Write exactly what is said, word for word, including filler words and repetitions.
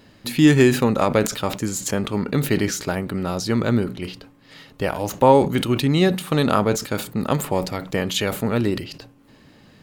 Viel Hilfe und Arbeitskraft dieses Zentrum im Felix-Klein-Gymnasium ermöglicht. Der Aufbau wird routiniert von den Arbeitskräften am Vortag der Entschärfung erledigt.